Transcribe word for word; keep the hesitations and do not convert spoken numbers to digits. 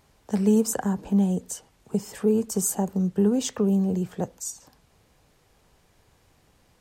The leaves are pinnate with three to seven bluish-green leaflets.